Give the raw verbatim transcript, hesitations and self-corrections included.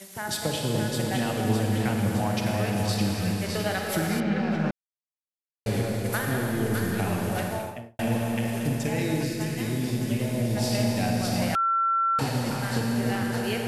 especially now that we're in kind of the March Madness season. For you, four years in college, and in today's